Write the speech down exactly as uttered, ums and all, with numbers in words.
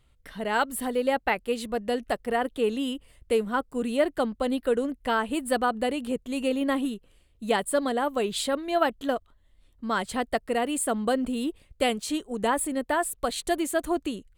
खराब झालेल्या पॅकेजबद्दल तक्रार केली तेव्हा कुरिअर कंपनीकडून काहीच जबाबदारी घेतली गेली नाही याचं मला वैषम्य वाटलं. माझ्या तक्रारीसंबंधी त्यांची उदासीनता स्पष्ट दिसत होती.